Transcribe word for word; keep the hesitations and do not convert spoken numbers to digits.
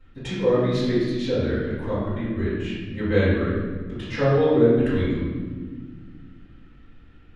The two armies faced each other at Crockerby Bridge, near Banbury, but the Chartwell ran between them.